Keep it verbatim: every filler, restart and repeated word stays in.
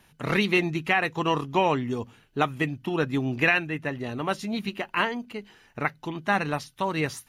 rivendicare con orgoglio l'avventura di un grande italiano, ma significa anche raccontare la storia